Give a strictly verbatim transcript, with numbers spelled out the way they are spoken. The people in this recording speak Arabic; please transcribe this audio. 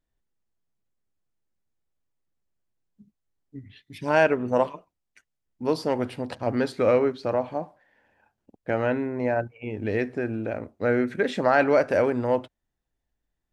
مش مش عارف بصراحة. بص انا ما كنتش متحمس له قوي بصراحة. كمان يعني لقيت ال... ما بيفرقش معايا الوقت قوي ان هو طويل.